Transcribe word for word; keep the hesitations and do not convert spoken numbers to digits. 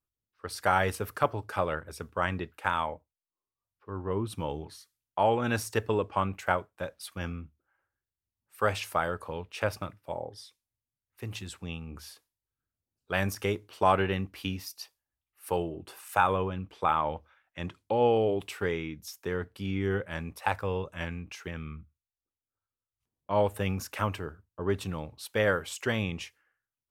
for skies of couple colour as a brinded cow, for rose moles, all in a stipple upon trout that swim, fresh fire-coal chestnut falls, finches' wings, landscape plotted and pieced, fold, fallow and plough, and all trades, their gear and tackle and trim. All things counter, original, spare, strange,